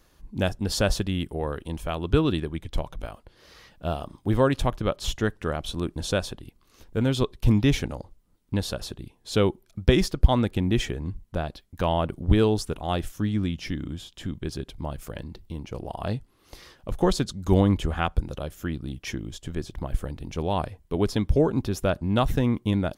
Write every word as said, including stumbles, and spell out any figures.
necessity or infallibility that we could talk about. Um, we've already talked about strict or absolute necessity. Then there's a conditional necessity. So based upon the condition that God wills that I freely choose to visit my friend in July, of course it's going to happen that I freely choose to visit my friend in July. But what's important is that nothing in that